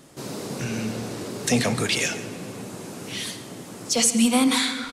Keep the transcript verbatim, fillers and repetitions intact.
Mm, think I'm good here. Just me then?